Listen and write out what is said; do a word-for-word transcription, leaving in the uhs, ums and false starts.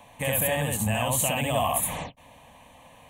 F M is now signing off.